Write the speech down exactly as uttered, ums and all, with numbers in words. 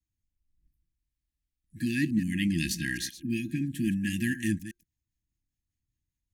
Good morning, listeners. Welcome to another episode.